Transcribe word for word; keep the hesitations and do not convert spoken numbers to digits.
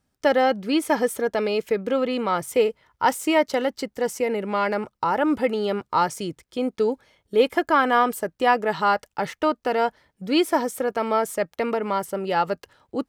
द्विसहस्रतमे फेब्रुवरी मासे अस्य चलच्चित्रस्य निर्माणम् आरम्भणीयम् आसीत् किन्तु लेखकानां सत्याग्रहात् अष्टोत्तर द्विसहस्रतम सेप्टेम्बर् मासं यावत्